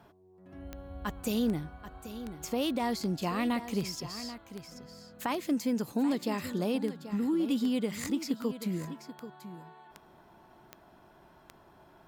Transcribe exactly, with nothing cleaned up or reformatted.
Athene, Athene, tweeduizend jaar na Christus. vijfentwintighonderd jaar geleden bloeide hier de Griekse cultuur.